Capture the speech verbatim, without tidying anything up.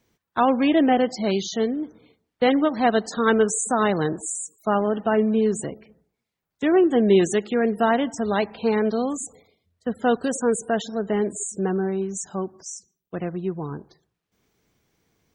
I'll read a meditation, then we'll have a time of silence, followed by music. During the music, you're invited to light candles, to focus on special events, memories, hopes, whatever you want.